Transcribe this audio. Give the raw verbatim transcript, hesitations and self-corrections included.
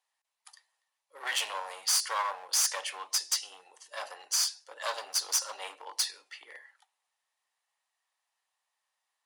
Originally, Strong was scheduled to team with Evans, but Evans was unable to appear.